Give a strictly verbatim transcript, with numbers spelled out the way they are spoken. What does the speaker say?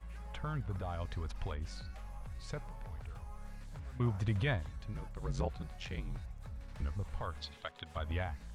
turned the dial to its place, set the pointer, and moved it again to note the resultant change of the parts affected by the act.